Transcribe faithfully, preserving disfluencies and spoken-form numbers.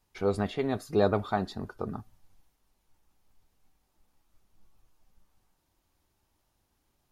значение взглядам Хантингтона.